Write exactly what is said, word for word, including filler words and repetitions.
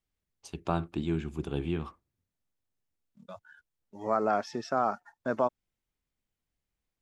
C'est pas un pays où je voudrais vivre. Voilà, c'est ça. Mais par